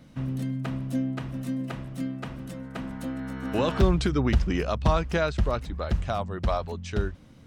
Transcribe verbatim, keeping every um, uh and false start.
Welcome to The Weekly, a podcast brought to you by Calvary Bible Church.